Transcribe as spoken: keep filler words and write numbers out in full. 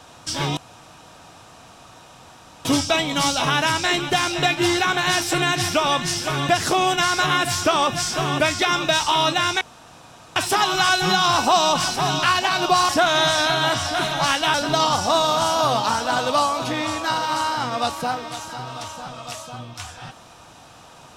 تو بین الحرمین دم بگیرم اسمت را بخونم استا بگم به عالم صلی الله علی الباقی علی الله علی الباقی و